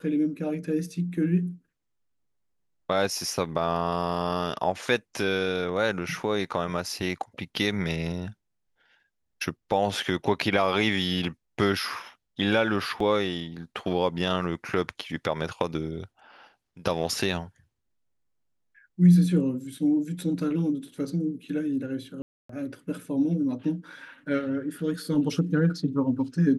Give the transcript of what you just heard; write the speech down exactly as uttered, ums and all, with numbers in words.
peu les mêmes caractéristiques que lui. Ouais, c'est ça. Ben, en fait, euh, ouais, le choix est quand même assez compliqué, mais je pense que quoi qu'il arrive, il peut, ch- il a le choix et il trouvera bien le club qui lui permettra de d'avancer, hein. Oui, c'est sûr, vu son, vu de son talent, de toute façon, qu'il a, il a réussi à être performant. Mais maintenant, euh, il faudrait que ce soit un bon choix de carrière s'il veut remporter